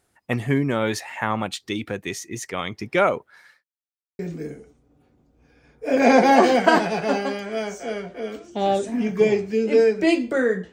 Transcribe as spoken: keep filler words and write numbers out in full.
And who knows how much deeper this is going to go. Uh, you guys do that? Big Bird.